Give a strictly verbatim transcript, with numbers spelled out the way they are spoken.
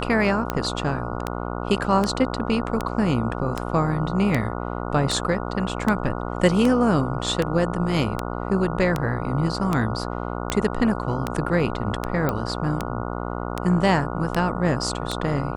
carry off his child, he caused it to be proclaimed both far and near, by script and trumpet, that he alone should wed the maid who would bear her in his arms to the pinnacle of the great and perilous mountain, and that without rest or stay.